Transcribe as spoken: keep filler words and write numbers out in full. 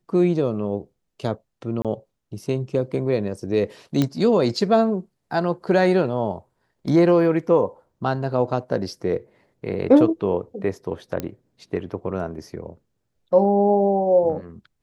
ク色のキャップのにせんきゅうひゃくえんぐらいのやつで、で、要は一番あの暗い色のイエローよりと真ん中を買ったりして、えーちょっうん。とテストをしたりしてるところなんですよ。うおー。ん。